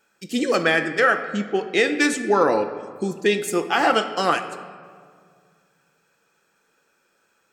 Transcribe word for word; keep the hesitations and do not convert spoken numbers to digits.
Can you imagine? There are people in this world who think so. I have an aunt